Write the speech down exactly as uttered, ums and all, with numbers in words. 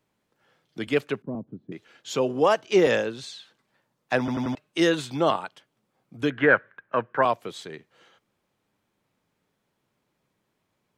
The gift of prophecy. So what is and what is not the gift of prophecy?